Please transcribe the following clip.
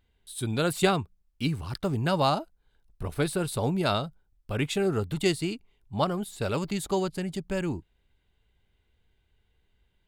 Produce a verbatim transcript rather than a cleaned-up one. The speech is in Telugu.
సుందర్శ్యాం, ఈ వార్త విన్నావా? ప్రొఫెసర్ సౌమ్య పరీక్షను రద్దు చేసి మనం సెలవు తీసుకోవచ్చని చెప్పారు!